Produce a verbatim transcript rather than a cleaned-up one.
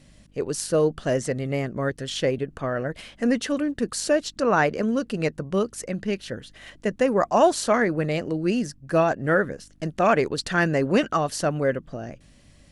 It was so pleasant in Aunt Martha's shaded parlor, and the children took such delight in looking at the books and pictures that they were all sorry when Aunt Louise got nervous and thought it was time they went off somewhere to play.